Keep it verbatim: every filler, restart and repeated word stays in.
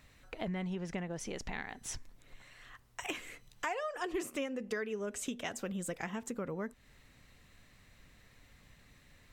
and then he was going to go see his parents. I, I don't understand the dirty looks he gets when he's like, I have to go to work.